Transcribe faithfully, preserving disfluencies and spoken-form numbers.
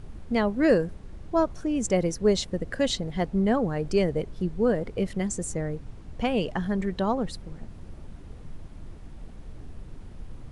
Now Ruth, while pleased at his wish for the cushion, had no idea that he would, if necessary, pay a hundred dollars for it.